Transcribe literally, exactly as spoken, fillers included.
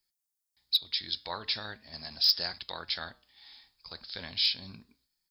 So we'll choose bar chart and then a stacked bar chart. Click Finish, and